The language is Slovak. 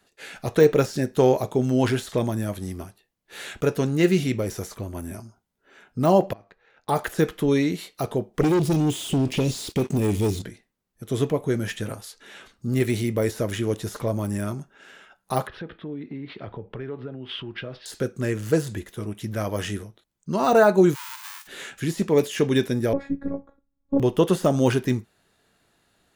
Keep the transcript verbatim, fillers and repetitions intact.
A to je presne to, ako môžeš sklamania vnímať. Preto nevyhýbaj sa sklamaniam. Naopak, akceptuj ich ako prirodzenú súčasť spätnej väzby. Ja to zopakujem ešte raz. Nevyhýbaj sa v živote sklamaniam, akceptuj ich ako prirodzenú súčasť spätnej väzby, ktorú ti dáva život. No a reaguj. Vždy si povedz, čo bude ten ďalší krok. Lebo toto sa môže tým